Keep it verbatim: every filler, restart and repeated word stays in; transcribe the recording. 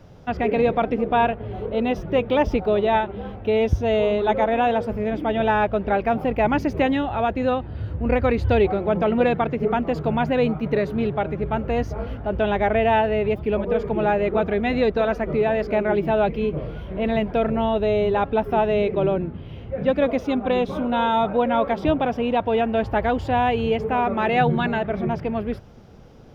Que han querido participar en este clásico ya que es eh, la carrera de la Asociación Española contra el Cáncer, que además este año ha batido un récord histórico en cuanto al número de participantes, con más de veintitrés mil participantes tanto en la carrera de diez kilómetros como la de cuatro y medio, y todas las actividades que han realizado aquí en el entorno de la Plaza de Colón. Yo creo que siempre es una buena ocasión para seguir apoyando esta causa y esta marea humana de personas que hemos visto